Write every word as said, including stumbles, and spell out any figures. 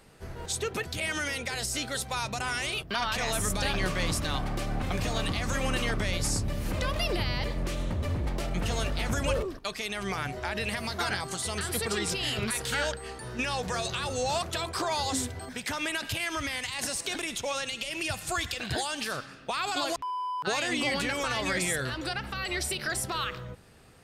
Stupid cameraman got a secret spot, but I ain't. No, I'll I kill everybody stuck. in your base now. I'm killing everyone in your base. Don't be mad. I'm killing everyone. Okay, never mind. I didn't have my gun out for some I'm stupid reason. Teams. I killed. No, bro. I walked across, becoming a cameraman as a skibbity toilet, and he gave me a freaking plunger. Why would Look, I? What I are you doing over here? I'm gonna find your secret spot.